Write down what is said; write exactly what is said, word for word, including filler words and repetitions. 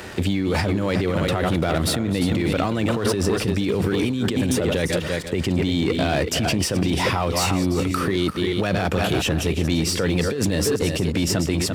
If you have no idea what I'm talking about, I'm assuming that you do, but online courses, it could be over any given subject. They can be uh, teaching somebody how to create web applications. They could be starting a business. It could be something